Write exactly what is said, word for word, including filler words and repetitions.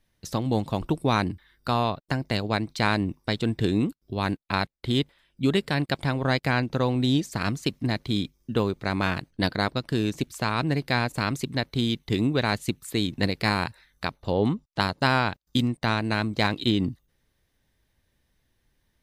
สองโมงของทุกวันก็ตั้งแต่วันจันทร์ไปจนถึงวันอาทิตย์อยู่ด้วยกันกับทางรายการตรงนี้สามสิบนาทีโดยประมาณนะครับก็คือ สิบสามนาฬิกาสามสิบนาทีถึงเวลา สิบสี่นาฬิกากับผมตาต้าอินตานามยางอิน